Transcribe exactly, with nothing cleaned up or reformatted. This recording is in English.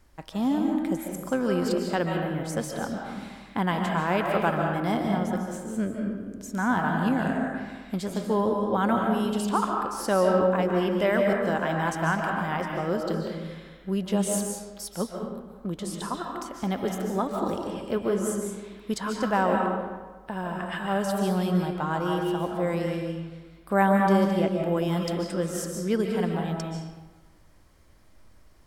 I can, because it's clearly used ketamine in your system. And I tried for about a minute, and I was like, this isn't, it's not, I'm here. And she's like, well, why don't we just talk? So I laid there with the eye mask on, kept my eyes closed, and we just spoke. We just talked, and it was lovely. It was, we talked about uh, how I was feeling. My body felt very grounded yet buoyant, which was really kind of my